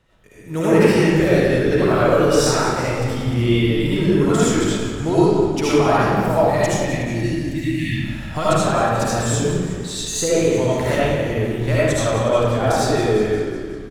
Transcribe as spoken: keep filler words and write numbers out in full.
Nogle af de medlemmer har allerede sagt, at de vil undersøge mod Joe Biden for at ansøge håndsarbejde til hans søns sag omkring landstop og diverse